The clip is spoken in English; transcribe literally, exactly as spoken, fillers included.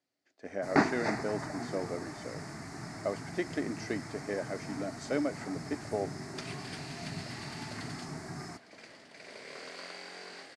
to hear how Turing built and solved her research. I was particularly intrigued to hear how she learnt so much from the pitfalls